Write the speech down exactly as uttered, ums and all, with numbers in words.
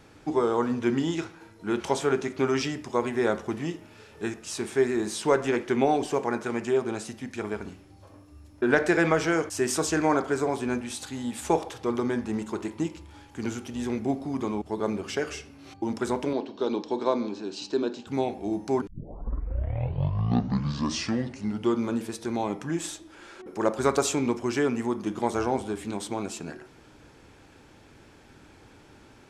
En ligne de mire, le transfert de technologie pour arriver à un produit qui se fait soit directement ou soit par l'intermédiaire de l'Institut Pierre Vernier. L'intérêt majeur, c'est essentiellement la présence d'une industrie forte dans le domaine des microtechniques que nous utilisons beaucoup dans nos programmes de recherche. Nous présentons en tout cas nos programmes systématiquement au pôle mobilisation qui nous donne manifestement un plus pour la présentation de nos projets au niveau des grandes agences de financement national.